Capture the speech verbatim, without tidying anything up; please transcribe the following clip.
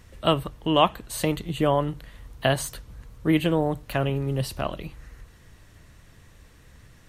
of Lac Saint-Jean Est Regional County Municipality.